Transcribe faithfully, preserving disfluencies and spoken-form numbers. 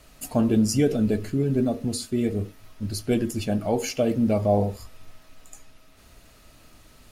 kondensiert an der kühlenden Atmosphäre und es bildet sich ein aufsteigender Rauch.